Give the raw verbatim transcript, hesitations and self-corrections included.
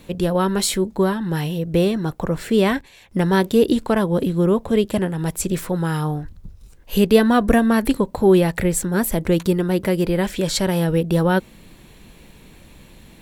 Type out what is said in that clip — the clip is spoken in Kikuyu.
Wendia wa macungwa, maembe, makorobia na mangĩ ikoragwo igũrũ kũringana na matiribũ mao. Hĩndĩ ya mambura ma thigũkũ ya Christmas, andũ aingĩ nĩ maingagĩrĩra biacara ya wendia wa